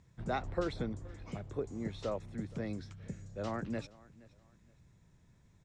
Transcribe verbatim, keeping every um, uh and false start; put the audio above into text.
that person by putting yourself through things that aren't necessarily